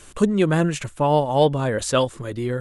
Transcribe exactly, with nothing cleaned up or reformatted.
Couldn't you manage to fall all by yourself, my dear?